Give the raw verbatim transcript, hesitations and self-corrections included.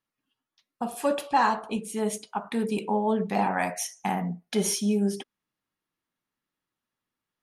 A footpath exists up to the old barracks and disused.